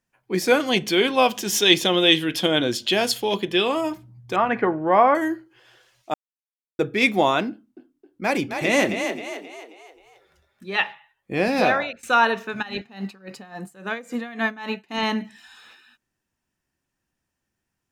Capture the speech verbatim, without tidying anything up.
We certainly do love to see some of these returners. Jazz Forcadilla, Danica Rowe, uh, the big one, Maddie, Maddie Penn. Penn. Yeah. Yeah. Very excited for Maddie Penn to return. So those who don't know Maddie Penn,